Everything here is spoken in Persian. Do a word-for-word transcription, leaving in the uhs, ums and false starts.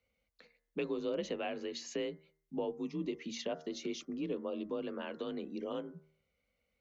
به گزارش ورزش سه با وجود پیشرفت چشمگیر والیبال مردان ایران